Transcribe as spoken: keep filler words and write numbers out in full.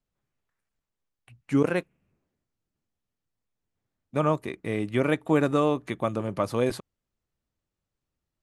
Yo re- no, no, que eh, yo recuerdo que cuando me pasó eso,